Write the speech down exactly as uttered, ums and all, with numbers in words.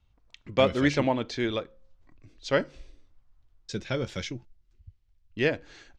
But how the official. reason I wanted to like, sorry, I said how official. Yeah,